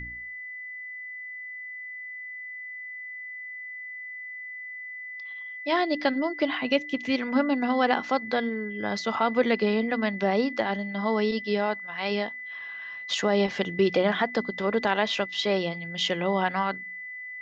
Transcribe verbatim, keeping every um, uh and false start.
يعني كان ممكن حاجات كتير. المهم ان هو لا فضل صحابه اللي جايين له من بعيد عن ان هو يجي يقعد معايا شوية في البيت. يعني انا حتى كنت بقوله تعالى اشرب شاي، يعني مش اللي هو هنقعد